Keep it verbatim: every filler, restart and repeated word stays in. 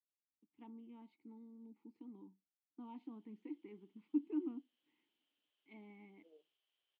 Pra mim, eu acho que não não funcionou. Não acho não, eu tenho certeza que não funcionou. Eh Sim.